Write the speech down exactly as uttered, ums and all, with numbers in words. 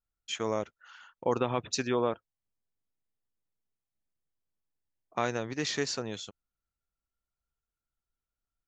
yaşıyorlar. Orada hapsediyorlar. Aynen bir de şey sanıyorsun.